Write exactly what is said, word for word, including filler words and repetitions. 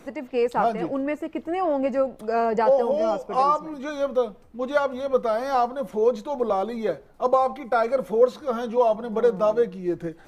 Positive case आते हैं उनमें से कितने होंगे जो जाते होंगे हॉस्पिटल? आप मुझे ये बताएं, मुझे आप ये बताएं, आपने फौज तो बुला ली है, अब आपकी टाइगर फोर्स का है जो आपने बड़े दावे किए थे,